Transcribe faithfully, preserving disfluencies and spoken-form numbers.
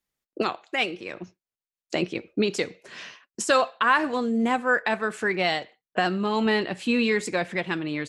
Oh, thank you. Thank you. Me too. So I will never, ever forget the moment a few years ago. I forget how many years